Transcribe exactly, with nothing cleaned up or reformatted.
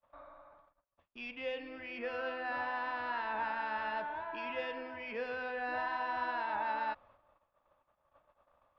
You didn't realize, you didn't realize.